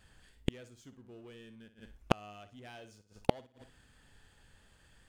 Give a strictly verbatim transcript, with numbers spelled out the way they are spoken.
He has a Super Bowl win. Uh, he has all